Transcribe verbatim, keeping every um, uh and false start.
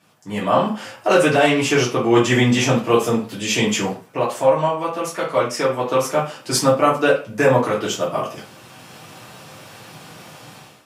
Nie mam, ale wydaje mi się, że to było dziewięćdziesiąt procent do dziesięciu. Platforma Obywatelska, Koalicja Obywatelska to jest naprawdę demokratyczna partia.